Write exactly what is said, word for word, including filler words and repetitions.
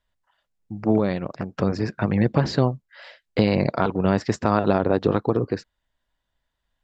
Bueno, entonces a mí me pasó eh, alguna vez que estaba, la verdad yo recuerdo que